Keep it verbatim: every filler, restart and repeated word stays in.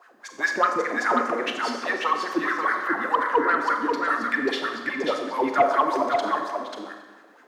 This content is content is suggestions for you, for your programs, your terms and conditions, details, details, details, details, details, details, details,